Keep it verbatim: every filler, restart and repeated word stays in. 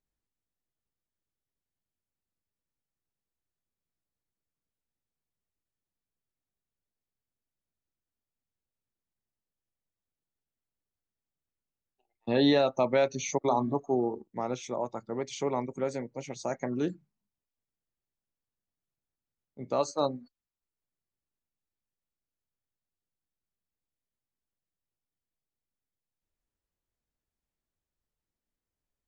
هي طبيعة الشغل عندكم، معلش لو قطعك، طبيعة الشغل عندكم لازم اتناشر ساعة كاملين؟ انت اصلا